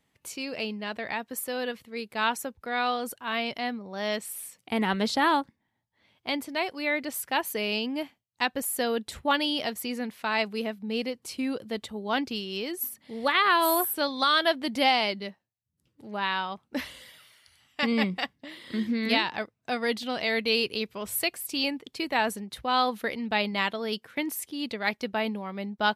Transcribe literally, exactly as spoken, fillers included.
to another episode of Three Gossip Girls. I am Liz. And I'm Michelle. And tonight we are discussing episode twenty of season five. We have made it to the twenties. Wow. Salon of the Dead. Wow. mm. mm-hmm. Yeah. Original air date April sixteenth, twenty twelve. Written by Natalie Krinsky. Directed by Norman Buck.